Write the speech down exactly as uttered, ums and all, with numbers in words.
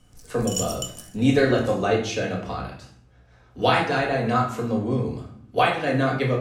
from above, neither let the light shine upon it. Why died I not from the womb? Why did I not give up